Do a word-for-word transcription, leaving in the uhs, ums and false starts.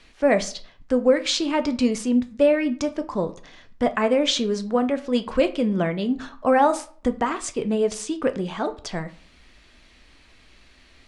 First, the work she had to do seemed very difficult, but either she was wonderfully quick in learning, or else the basket may have secretly helped her.